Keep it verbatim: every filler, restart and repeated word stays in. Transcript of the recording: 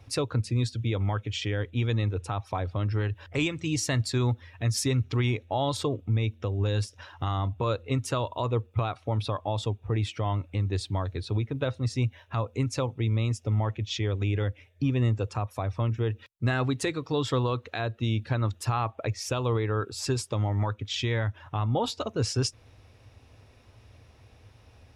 Intel continues to be a market share even in the top five hundred. A M D, Zen two, and Zen three also make the list, um, but Intel other platforms are also pretty strong in this market. So we can definitely see how Intel remains the market share leader even in the top five hundred. Now, if we take a closer look at the kind of top accelerator system or market share, uh, most of the systems